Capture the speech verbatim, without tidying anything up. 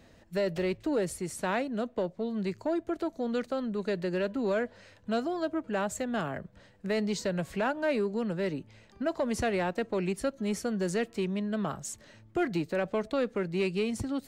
dhe drejtuesi i saj në popull ndikoi për të kundërtën duke degraduar në dhunë dhe përplasje me armë. Vendi ishte në flag nga jugu në veri. Në komisariate policët nisën dezertimin në mas. Përditë raportoi për djegje institucion